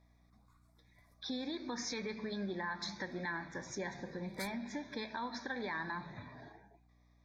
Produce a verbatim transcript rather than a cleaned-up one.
Kiri possiede quindi la cittadinanza sia statunitense che australiana.